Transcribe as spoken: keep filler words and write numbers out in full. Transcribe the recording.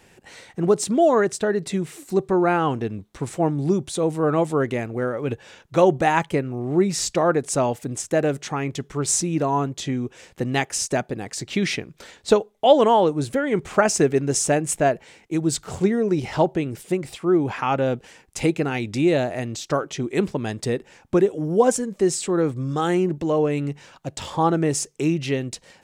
And what's more, it started to flip around and perform loops over and over again, where it would go back and restart itself instead of trying to proceed on to the next step in execution. So all in all, it was very impressive in the sense that it was clearly helping think through how to take an idea and start to implement it, but it wasn't this sort of mind-blowing autonomous agent